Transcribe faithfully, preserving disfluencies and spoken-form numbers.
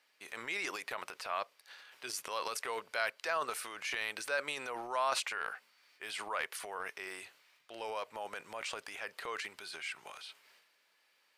immediately come at the top. Does the, let's go back down the food chain. Does that mean the roster is ripe for a blow-up moment, much like the head coaching position was?